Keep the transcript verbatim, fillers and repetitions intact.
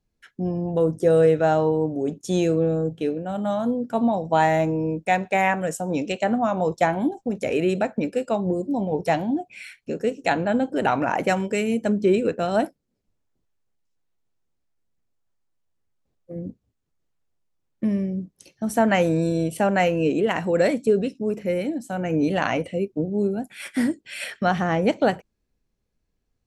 ừm, bầu trời vào buổi chiều kiểu nó nó có màu vàng cam cam, rồi xong những cái cánh hoa màu trắng Phương chạy đi bắt những cái con bướm màu màu trắng ấy. Kiểu cái, cái cảnh đó nó cứ đọng lại trong cái tâm trí của tớ ấy. Ừ. Ừ. Không, sau này sau này nghĩ lại hồi đấy thì chưa biết vui thế mà sau này nghĩ lại thấy cũng vui quá. Mà hài nhất là